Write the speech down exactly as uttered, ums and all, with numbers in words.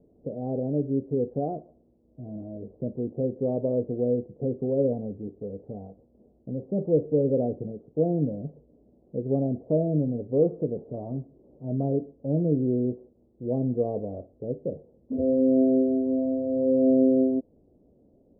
to add energy to a track, and I simply take drawbars away to take away energy for a track. And the simplest way that I can explain this is when I'm playing in the verse of a song, I might only use one drawbar, like this.